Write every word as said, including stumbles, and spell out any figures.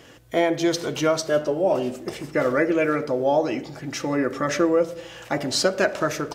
and just adjust at the wall. If you've got a regulator at the wall that you can control your pressure with, I can set that pressure